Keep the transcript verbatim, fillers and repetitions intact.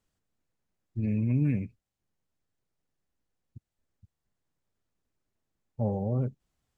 อืมโห